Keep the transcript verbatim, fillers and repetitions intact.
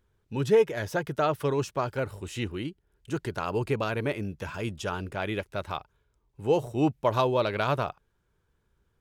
مجھے ایک ایسا کتاب فروش پا کر خوشی ہوئی جو کتابوں کے بارے میں انتہائی جانکاری رکھتا تھا۔ وہ خوب پڑھا ہوا لگ رہا تھا۔